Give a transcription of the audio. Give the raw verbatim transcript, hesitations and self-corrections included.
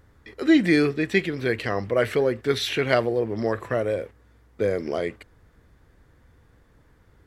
They do. They take it into account, but I feel like this should have a little bit more credit than, like,